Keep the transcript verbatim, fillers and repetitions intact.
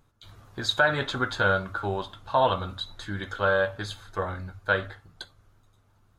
His failure to return caused Parliament to declare his throne vacant.